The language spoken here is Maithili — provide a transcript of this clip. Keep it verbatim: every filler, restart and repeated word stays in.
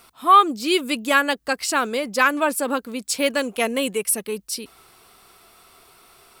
हम जीव विज्ञानक कक्षामे जानवरसभक विच्छेदनकेँ नहि देखि सकैत छी।